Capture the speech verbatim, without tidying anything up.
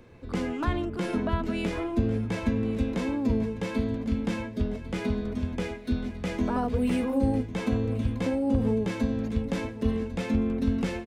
Babu Ibu.